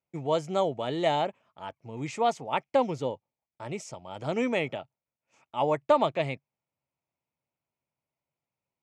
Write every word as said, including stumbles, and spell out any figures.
वजनां उबारल्यार आत्मविश्वास वाडटा म्हजो आनी समाधानूय मेळटा. आवडटा म्हाका हें.